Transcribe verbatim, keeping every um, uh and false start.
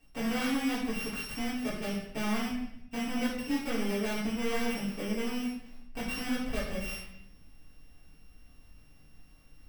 The moment of the sixteenth of late dawn, and hovered peacefully around the horizon fading, but to no purpose.